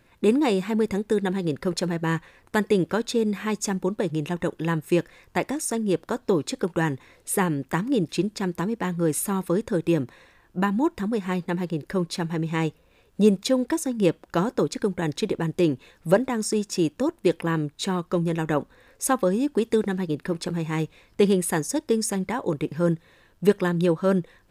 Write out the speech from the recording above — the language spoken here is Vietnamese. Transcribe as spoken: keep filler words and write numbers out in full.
Đến ngày hai mươi tháng tư năm hai nghìn không trăm hai mươi ba, toàn tỉnh có trên hai trăm bốn mươi bảy nghìn lao động làm việc tại các doanh nghiệp có tổ chức công đoàn, giảm tám nghìn chín trăm tám mươi ba người so với thời điểm ba mươi mốt tháng mười hai năm hai nghìn không trăm hai mươi hai. Nhìn chung, các doanh nghiệp có tổ chức công đoàn trên địa bàn tỉnh vẫn đang duy trì tốt việc làm cho công nhân lao động. So với quý tư năm hai nghìn không trăm hai mươi hai, tình hình sản xuất kinh doanh đã ổn định hơn, việc làm nhiều hơn